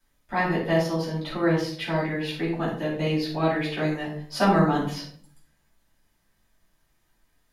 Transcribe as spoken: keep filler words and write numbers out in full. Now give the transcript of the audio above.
Private vessels and tourist charters frequent the bay's waters during the summer months.